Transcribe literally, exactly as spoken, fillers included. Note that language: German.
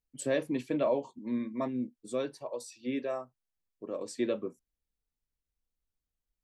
zu helfen. Ich finde auch, man sollte aus jeder oder aus jeder Be